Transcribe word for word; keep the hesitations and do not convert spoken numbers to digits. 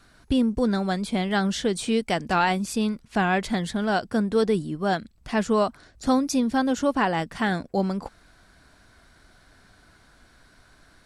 并不能完全让社区感到安心，反而产生了更多的疑问。他说，从警方的说法来看，我们